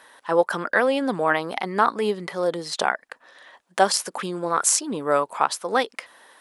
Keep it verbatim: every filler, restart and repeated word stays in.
I will come early in the morning and not leave until it is dark. Thus the queen will not see me row across the lake."